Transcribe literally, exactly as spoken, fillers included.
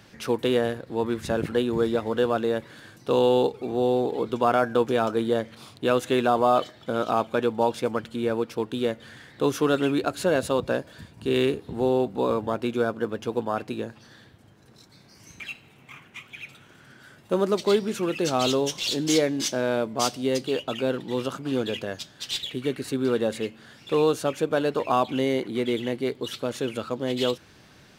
छोटे हैं वो भी सेल्फ नहीं हुए या होने वाले हैं, तो वो दोबारा अंडों पे आ गई है, या उसके अलावा आपका जो बॉक्स या मटकी है वो छोटी है, तो उस सूरत में भी अक्सर ऐसा होता है कि वो मादी जो है अपने बच्चों को मारती है। तो मतलब कोई भी सूरत हाल हो, इन दी एंड बात यह है कि अगर वो ज़ख्मी हो जाता है, ठीक है, किसी भी वजह से, तो सबसे पहले तो आपने ये देखना है कि उसका सिर्फ ज़ख्म है या